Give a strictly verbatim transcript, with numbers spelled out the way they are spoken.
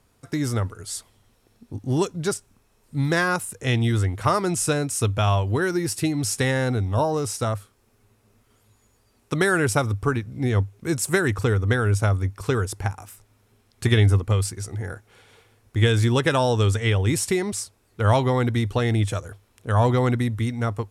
these numbers. Look, just math and using common sense about where these teams stand and all this stuff. The Mariners have the pretty, you know, it's very clear the Mariners have the clearest path to getting to the postseason here. Because you look at all of those A L East teams, they're all going to be playing each other. They're all going to be beating up